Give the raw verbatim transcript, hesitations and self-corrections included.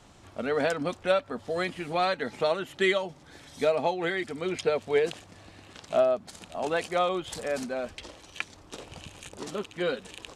I never had them hooked up. They're four inches wide. They're solid steel. Got a hole here you can move stuff with. Uh, all that goes, and uh, it looks good.